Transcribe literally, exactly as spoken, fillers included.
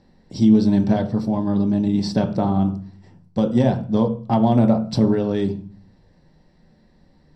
he was an impact performer the minute he stepped on. But yeah, though I wanted to really